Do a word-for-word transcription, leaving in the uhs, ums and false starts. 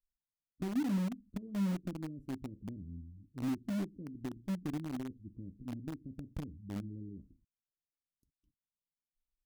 Kawuono kawaneno kod lwasi to ok ber ahinya. Omiyo tiyo kod bed kikori malos gi koth mabed kata pe be nyalo lwar.